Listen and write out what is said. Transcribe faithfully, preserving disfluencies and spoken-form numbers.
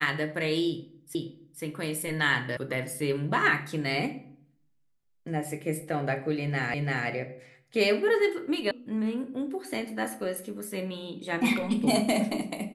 Nada pra ir, sim, sem conhecer nada. Deve ser um baque, né? Nessa questão da culinária. Porque eu, por exemplo, amiga, nem um por cento das coisas que você me, já me contou.